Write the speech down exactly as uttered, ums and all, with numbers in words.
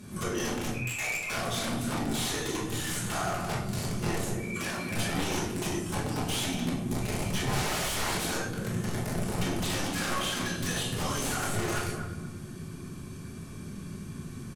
put in housing from the city. Uh, if, um, to me, it wouldn't seem too much to do ten thousand at this point.